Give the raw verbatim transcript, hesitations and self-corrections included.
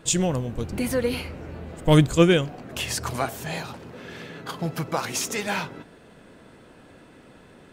Effectivement là mon pote. Désolé. J'ai pas envie de crever hein. Qu'est-ce qu'on va faire? On peut pas rester là.